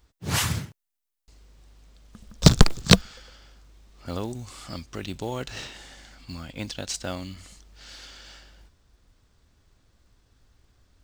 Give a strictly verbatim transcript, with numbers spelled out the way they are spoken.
Hello, I'm pretty bored. My internet's down.